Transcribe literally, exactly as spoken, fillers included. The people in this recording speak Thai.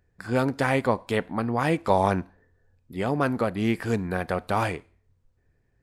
เคืองใจก็เก็บมันไว้ก่อนเดี๋ยวมันก็ดีขึ้นนะเจ้าจ้อย